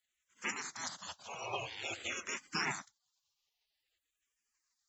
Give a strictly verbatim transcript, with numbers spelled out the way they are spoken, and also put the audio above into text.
Finish this. Oh, yeah, yeah, this thing.